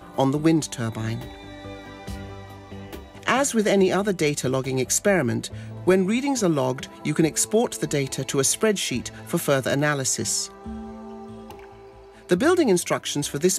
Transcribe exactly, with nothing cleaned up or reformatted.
on the wind turbine. As with any other data logging experiment, when readings are logged, you can export the data to a spreadsheet for further analysis. The building instructions for this